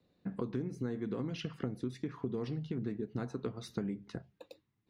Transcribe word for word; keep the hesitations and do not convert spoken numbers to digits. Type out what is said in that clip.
Один з найвідоміших французьких художників дев'ятнадцятого століття.